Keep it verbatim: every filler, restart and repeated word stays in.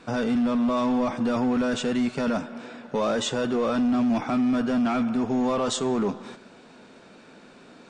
إلا الله وحده لا شريك له، وأشهد أن محمدًا عبده ورسوله.